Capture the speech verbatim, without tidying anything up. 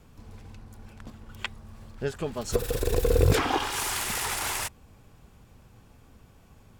Es scomparso.